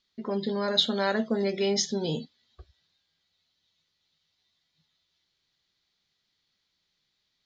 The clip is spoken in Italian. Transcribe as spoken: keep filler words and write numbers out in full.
E continuare a suonare con gli Against Me.